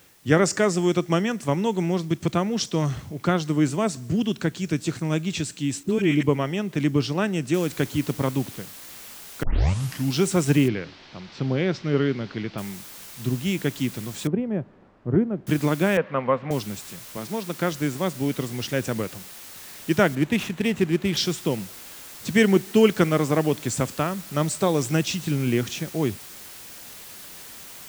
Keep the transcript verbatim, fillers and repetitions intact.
Я рассказываю этот момент во многом, может быть, потому, что у каждого из вас будут какие-то технологические истории, либо моменты, либо желание делать какие-то продукты. Уже созрели, там, си эм эс-ный рынок или там другие какие-то, но все время рынок предлагает нам возможности. Возможно, каждый из вас будет размышлять об этом. Итак, две тысячи третий — две тысячи шестой. Теперь мы только на разработке софта. Нам стало значительно легче. Ой.